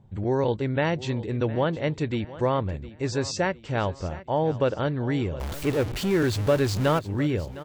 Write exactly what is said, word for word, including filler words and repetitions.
world imagined in the one entity, Brahman, is a satkalpa, all but unreal. It appears but is not real.